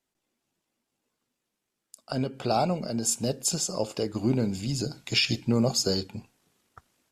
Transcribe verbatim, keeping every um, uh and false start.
Eine Planung eines Netzes auf der grünen Wiese geschieht nur noch selten.